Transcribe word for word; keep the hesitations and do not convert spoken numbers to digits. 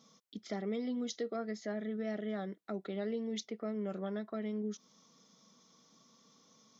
Hitzarmen linguistikoak ezarri beharrean, aukera linguistikoak norbanakoaren gustuko egoera berezia du.